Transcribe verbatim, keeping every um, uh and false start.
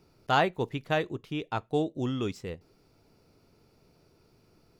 তাই কফি খাই উঠি আকৌ ঊল লৈছে